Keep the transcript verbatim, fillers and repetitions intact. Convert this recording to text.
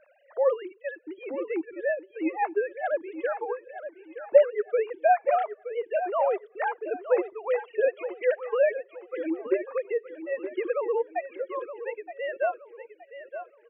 Orly, it's the easy thing to do. You have to gotta be careful. Then you're putting it back out. It doesn't always snap in place the way it should. You hear it click, but you click it and then give it a little picture so you make it stand up.